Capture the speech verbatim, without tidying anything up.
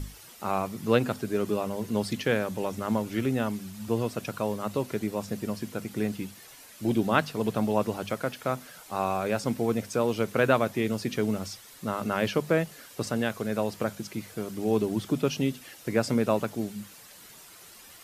A Lenka vtedy robila nosiče a bola známa v Žiline a dlho sa čakalo na to, kedy vlastne tí nosiče tí klienti budú mať, lebo tam bola dlhá čakačka a ja som pôvodne chcel, že predávať tie nosiče u nás na, na e-shope. To sa nejako nedalo z praktických dôvodov uskutočniť, tak ja som jej dal takú